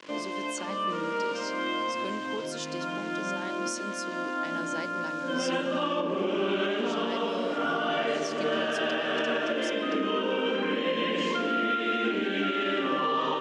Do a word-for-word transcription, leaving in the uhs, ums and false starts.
so viel Zeit wie nötig. Es können kurze Stichpunkte sein, bis hin zu einer seitenlangen Vision. Schreibe, ich gebe dir zu drei Tipps mit.